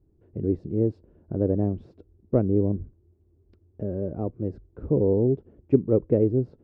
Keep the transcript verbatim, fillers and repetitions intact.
in recent years, and they've announced a brand new one. Uh, album is called Jump Rope Gazers,